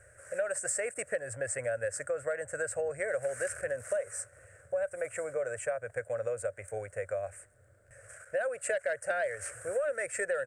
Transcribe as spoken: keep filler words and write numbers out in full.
And notice the safety pin is missing on this. It goes right into this hole here to hold this pin in place. We'll have to make sure we go to the shop and pick one of those up before we take off. Now we check our tires. We want to make sure they're in